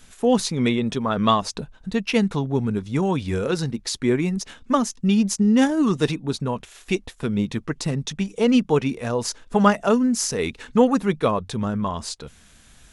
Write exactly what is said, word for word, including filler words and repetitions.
forcing me into my master, and a gentlewoman of your years and experience must needs know that it was not fit for me to pretend to be anybody else for my own sake, nor with regard to my master.